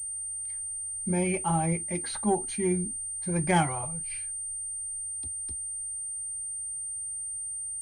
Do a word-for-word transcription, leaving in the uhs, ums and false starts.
May I escort you to the garage?